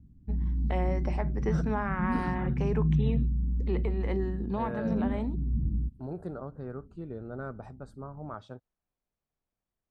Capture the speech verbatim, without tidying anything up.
آآ تحب تسمع كايروكي ال ال النوع ده من آآ الأغاني؟ ممكن آه كايروكي، لإن أنا باحب أسمعهم عشان